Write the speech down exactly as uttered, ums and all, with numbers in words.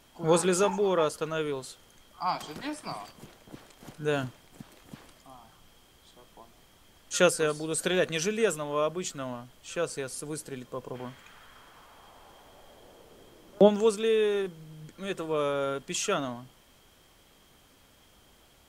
Возле забора остановился. А, железного? Да. А, все понял. Сейчас я буду стрелять. Не железного, а обычного. Сейчас я выстрелить попробую. Он возле этого песчаного.